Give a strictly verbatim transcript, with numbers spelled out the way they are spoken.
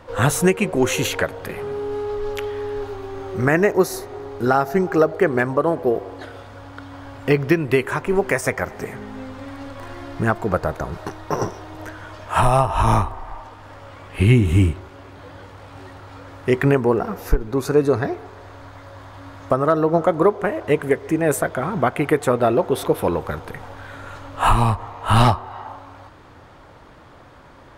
हंसने की कोशिश करते। मैंने उस लाफिंग क्लब के मेंबरों को एक दिन देखा कि वो कैसे करते हैं। मैं आपको बताता हूँ। हा हा ही ही एक ने बोला, फिर दूसरे जो हैं, पंद्रह लोगों का ग्रुप है, एक व्यक्ति ने ऐसा कहा, बाकी के चौदह लोग उसको फॉलो करते। हा हा